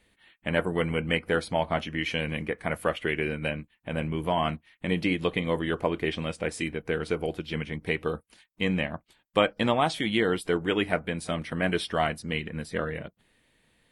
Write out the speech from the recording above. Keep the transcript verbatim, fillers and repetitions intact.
and everyone would make their small contribution and get kind of frustrated and then and then move on. And indeed, looking over your publication list, I see that there's a voltage imaging paper in there. But in the last few years, there really have been some tremendous strides made in this area.